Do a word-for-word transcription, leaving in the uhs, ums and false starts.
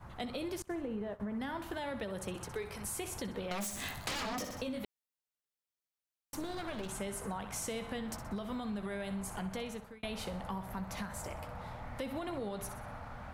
an industry leader renowned for their ability to brew consistent beers and innovate smaller releases like Serpent, Love Among the Ruins, and Days of Creation are fantastic. They've won awards